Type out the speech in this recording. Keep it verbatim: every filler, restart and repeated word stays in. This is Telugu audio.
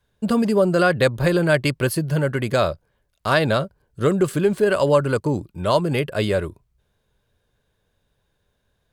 పంతొమ్మిది వందల డబ్బైల నాటి ప్రసిద్ధ నటుడిగా ఆయన రెండు ఫిల్మ్ఫేర్ అవార్డులకు నామినేట్ అయ్యారు.